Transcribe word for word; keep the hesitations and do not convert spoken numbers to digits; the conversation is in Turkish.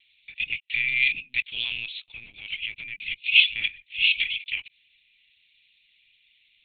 elektriğin depolanması konuları ya da ne bileyim fişle, fişle ilk yap